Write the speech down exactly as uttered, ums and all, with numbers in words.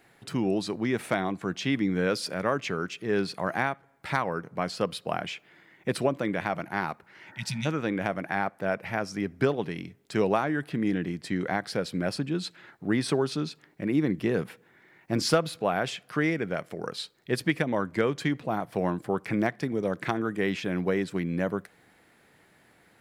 Tools that we have found for achieving this at our church is our app powered by Subsplash. It's one thing to have an app. It's another thing to have an app that has the ability to allow your community to access messages, resources, and even give. And Subsplash created that for us. It's become our go-to platform for connecting with our congregation in ways we never could.